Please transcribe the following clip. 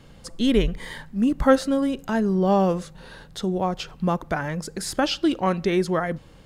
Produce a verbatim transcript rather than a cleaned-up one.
eating. Me personally, I love to watch mukbangs, especially on days where I